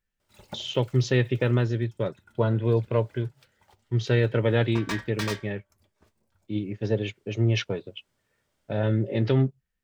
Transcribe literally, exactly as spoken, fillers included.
Só comecei a ficar mais habituado quando eu próprio comecei a trabalhar e, e ter o meu dinheiro e, e fazer as, as minhas coisas. Um, então